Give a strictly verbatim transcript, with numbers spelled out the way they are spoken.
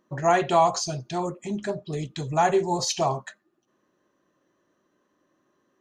dry docks and towed incomplete to Vladivostok.